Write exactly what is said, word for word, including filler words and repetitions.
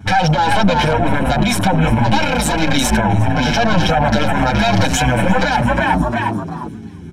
Każda osoba, która uważa bliską lub bardzo niebliską, życzono, że ma telefon na kartę, przenosi w prawo.